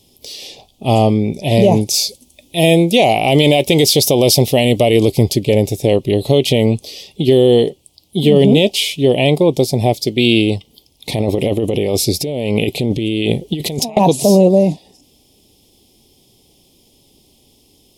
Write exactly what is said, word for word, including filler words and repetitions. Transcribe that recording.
Um, and, yeah. and yeah, I mean, I think it's just a lesson for anybody looking to get into therapy or coaching. Your, your mm-hmm. niche, your angle doesn't have to be kind of what everybody else is doing. It can be, you can tackle. Absolutely.